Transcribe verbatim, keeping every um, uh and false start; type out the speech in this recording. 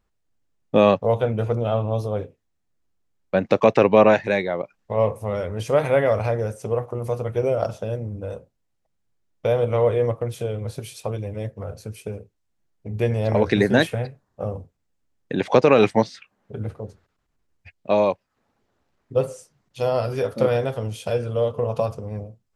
اه. هو كان بياخدني معاه من وهو صغير. فانت قطر بقى رايح راجع بقى. اه فمش رايح راجع ولا حاجة، بس بروح كل فترة كده عشان فاهم اللي هو ايه، ما كنتش ما اسيبش اصحابي اللي هناك، ما اسيبش الدنيا يعني ما اصحابك اللي تتلفيش، هناك، فاهم اه. اللي في قطر ولا في مصر؟ اللي في قطر. اه. بس عشان أنا عايز اكتر هنا، فمش عايز اللي هو اكون قطعت من هنا.